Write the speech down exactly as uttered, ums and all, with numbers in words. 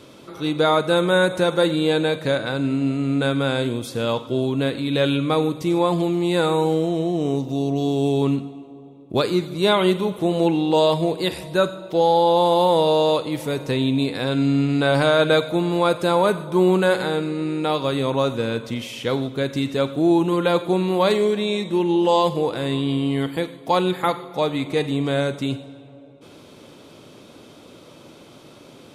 بعدما تبين كأنما يساقون إلى الموت وهم ينظرون وإذ يعدكم الله إحدى الطائفتين أنها لكم وتودون أن غير ذات الشوكة تكون لكم ويريد الله أن يحق الحق بكلماته